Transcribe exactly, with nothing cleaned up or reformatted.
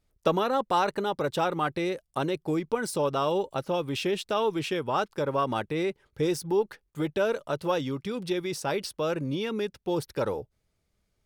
તમારા પાર્કના પ્રચાર માટે અને કોઈપણ સોદાઓ અથવા વિશેષતાઓ વિશે વાત કરવા માટે ફેસબુક, ટ્વિટર અથવા યુટ્યુબ જેવી સાઇટ્સ પર નિયમિત પોસ્ટ કરો.